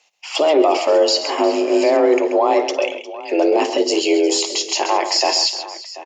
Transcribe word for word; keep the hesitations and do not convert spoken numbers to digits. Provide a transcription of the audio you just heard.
Flame buffers have varied widely in the methods used to access